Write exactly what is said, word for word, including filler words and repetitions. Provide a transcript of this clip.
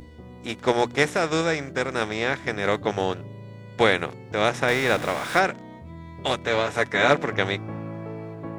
Y como que esa duda interna mía generó como un, bueno, ¿te vas a ir a trabajar o te vas a quedar? Porque a mí